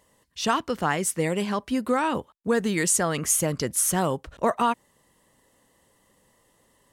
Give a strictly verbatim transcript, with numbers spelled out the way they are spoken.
Shopify's there to help you grow. Whether you're selling scented soap or